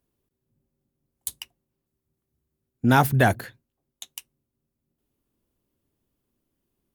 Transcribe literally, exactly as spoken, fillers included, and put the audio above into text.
NAFDAC